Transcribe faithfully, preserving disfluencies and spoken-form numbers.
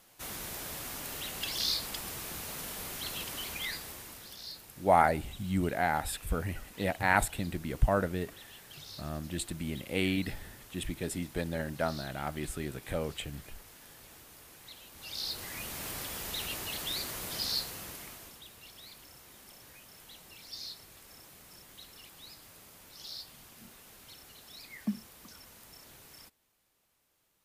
why you would ask for him, ask him to be a part of it, um, just to be an aide, just because he's been there and done that, obviously, as a coach. And